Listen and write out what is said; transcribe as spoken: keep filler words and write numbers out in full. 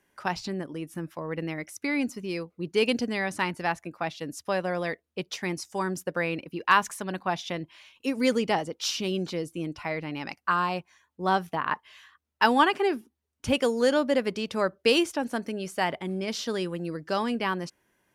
question that leads them forward in their experience with you. We dig into the neuroscience of asking questions. Spoiler alert, it transforms the brain. If you ask someone a question, it really does. It changes the entire dynamic. I love that. I want to kind of take a little bit of a detour based on something you said initially when you were going down this